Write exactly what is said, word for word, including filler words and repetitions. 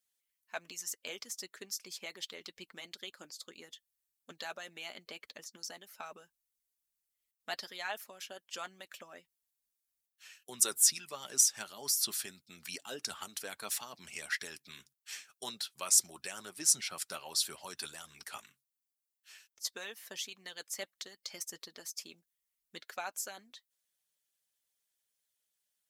haben dieses älteste künstlich hergestellte Pigment rekonstruiert und dabei mehr entdeckt als nur seine Farbe. Materialforscher John McCloy. Unser Ziel war es, herauszufinden, wie alte Handwerker Farben herstellten und was moderne Wissenschaft daraus für heute lernen kann. Zwölf verschiedene Rezepte testete das Team mit Quarzsand,